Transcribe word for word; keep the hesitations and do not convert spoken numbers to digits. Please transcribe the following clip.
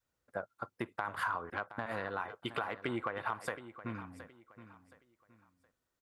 แต่ติดตามข่าวอยู่ครับน่าจะหลายอีกหลายปีกว่าจะทำเสร็จ